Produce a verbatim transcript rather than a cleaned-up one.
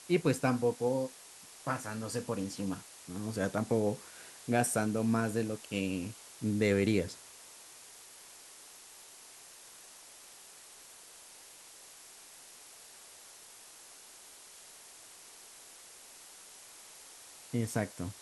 y pues tampoco pasándose por encima, ¿no? O sea, tampoco gastando más de lo que deberías. Exacto.